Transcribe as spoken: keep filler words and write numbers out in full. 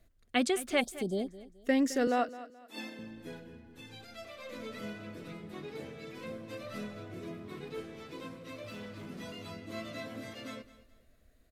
I just texted it. Thanks a lot.